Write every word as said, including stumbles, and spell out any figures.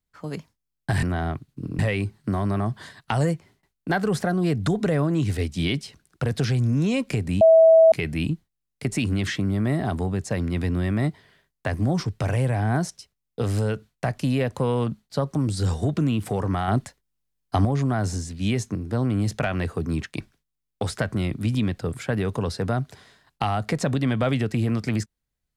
chovy. Na, hej, no, no, no. Ale na druhú stranu je dobre o nich vedieť, pretože niekedy, kedy, keď si ich nevšimneme a vôbec sa im nevenujeme, tak môžu prerásť v taký ako celkom zhubný formát a môžu nás zviesť veľmi nesprávne chodníčky. Ostatne vidíme to všade okolo seba a keď sa budeme baviť o tých jednotlivých